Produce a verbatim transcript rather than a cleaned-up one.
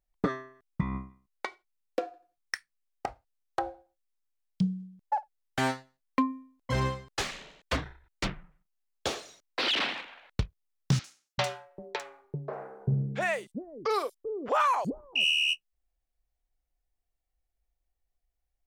Hey! Uh, wow!